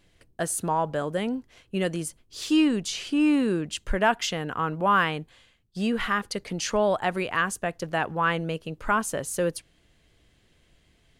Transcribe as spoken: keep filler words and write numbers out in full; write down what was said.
a small building, you know, these huge, huge production on wine, you have to control every aspect of that winemaking process. So it's